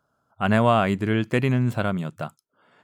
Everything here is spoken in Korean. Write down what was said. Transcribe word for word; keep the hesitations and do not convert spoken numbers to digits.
아내와 아이들을 때리는 사람이었다.